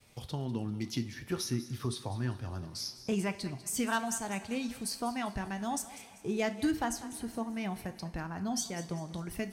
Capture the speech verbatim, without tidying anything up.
important dans le métier du futur, c'est qu'il faut se former en permanence. Exactement, c'est vraiment ça la clé, il faut se former en permanence. Et il y a deux façons de se former en fait en permanence. Il y a dans, dans le fait